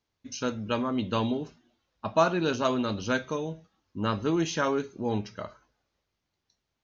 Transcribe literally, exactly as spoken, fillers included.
przed bramami domów, a pary leżały nad rzeką, na wyłysiałych łączkach.